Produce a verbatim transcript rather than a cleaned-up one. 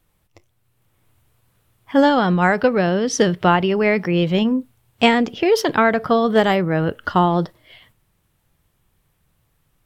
Hello, I'm Margot Rose of Body Aware Grieving, and here's an article that I wrote called